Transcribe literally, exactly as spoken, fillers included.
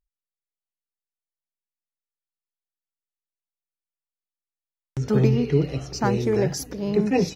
Today, Sanchi will explain